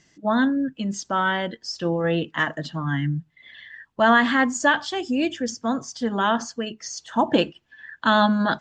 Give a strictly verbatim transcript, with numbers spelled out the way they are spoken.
one inspired story at a time. Well, I had such a huge response to last week's topic. Um,